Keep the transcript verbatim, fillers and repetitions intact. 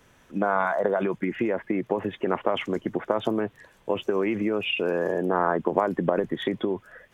να εργαλειοποιηθεί αυτή η υπόθεση και να φτάσουμε εκεί που φτάσαμε, ώστε ο ίδιος ε, να υποβάλει την παραίτησή του